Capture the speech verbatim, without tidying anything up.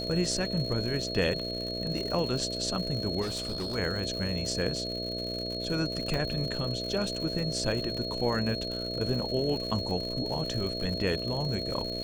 but his second brother is dead, and the eldest something the worse for the wear, as Granny says, so that the captain comes just within sight of the coronet of an old uncle who ought to have been dead long ago,